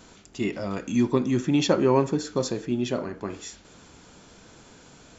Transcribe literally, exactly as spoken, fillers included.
okay uh you con~ you finish up your one first cause I finish up my points